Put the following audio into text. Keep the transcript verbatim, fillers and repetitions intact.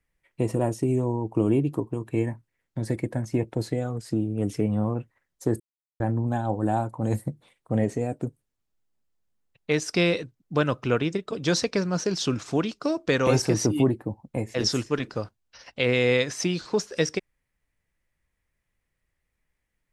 Ese era ácido clorhídrico, creo que era. No sé qué tan cierto sea o si el señor se está dando una volada con ese, con ese dato. Es que, bueno, clorhídrico, yo sé que es más el sulfúrico, pero es Eso, que el sí, sulfúrico, ese el es. sulfúrico. Eh, sí, justo, es que